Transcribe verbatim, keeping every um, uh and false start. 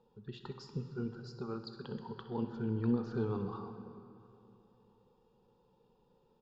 Die wichtigsten Filmfestivals für den Autorenfilm junger Filmemacher.